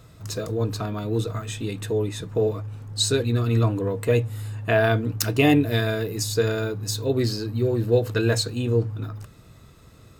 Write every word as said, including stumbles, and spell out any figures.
At one time I was actually a Tory supporter, certainly not any longer. Okay, um, again, uh, it's uh, it's always you always vote for the lesser evil. And